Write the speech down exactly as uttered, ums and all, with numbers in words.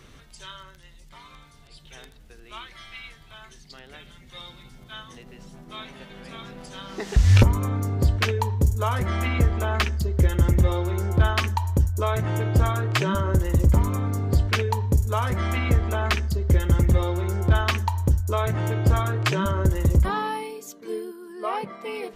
I can't believe this is my life, and it is blue like the Atlantic, and I'm going down like the Titanic. It's blue like the Atlantic, and I'm going down like the Titanic. Eyes blue like the